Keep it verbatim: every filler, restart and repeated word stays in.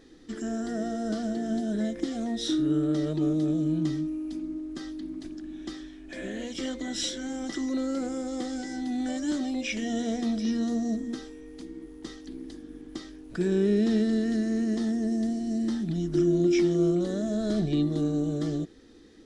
che